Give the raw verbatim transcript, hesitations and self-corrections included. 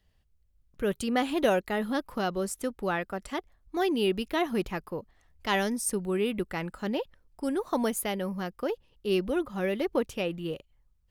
প্ৰতি মাহে দৰকাৰ হোৱা খোৱাবস্তু পোৱাৰ কথাত মই নিৰ্বিকাৰ হৈ থাকোঁ কাৰণ চুবুৰীৰ দোকানখনে কোনো সমস্যা নোহোৱাকৈ এইবোৰ ঘৰলৈ পঠিয়াই দিয়ে।